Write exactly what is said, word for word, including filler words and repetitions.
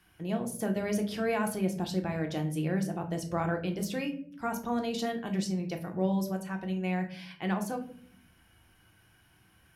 So there is a curiosity, especially by our Gen Zers, about this broader industry, cross-pollination, understanding different roles, what's happening there, and also